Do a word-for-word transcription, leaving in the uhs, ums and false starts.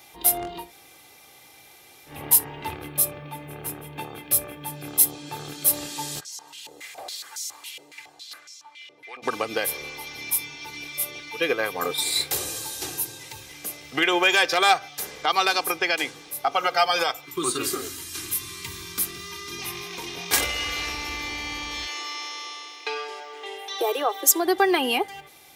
पण बंद आहे. कुठे गेलाय माणूस? बीड उभे काय? चला कामाला का प्रत्येकाने आपण कामाला जा. कॅरी ऑफिस मध्ये पण नाहीये.